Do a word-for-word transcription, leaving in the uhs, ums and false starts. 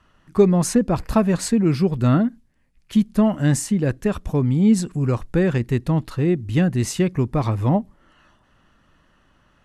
commençaient par traverser le Jourdain, quittant ainsi la terre promise où leur père était entré bien des siècles auparavant.